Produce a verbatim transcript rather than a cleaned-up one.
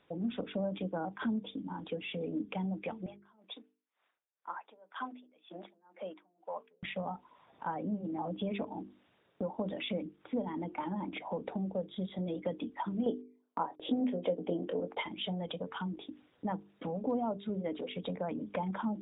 我们所说的这个抗体呢，就是乙肝的表面抗体啊。这个抗体的形成呢，可以通过比如说啊疫苗接种，又或者是自然的感染之后，通过自身的一个抵抗力啊清除这个病毒产生的这个抗体。那不过要注意的就是这个乙肝抗体